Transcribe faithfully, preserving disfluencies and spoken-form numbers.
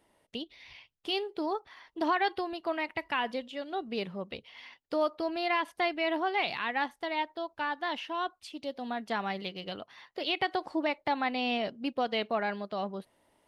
কিন্তু ধরো তুমি কোনো একটা কাজের জন্য বের হবে, তো তুমি রাস্তায় বের হলে আর রাস্তার এত কাদা, সব ছিটে তোমার জামায় লেগে গেল। তো এটা তো খুব একটা মানে বিপদে পড়ার মতো অবস্থা।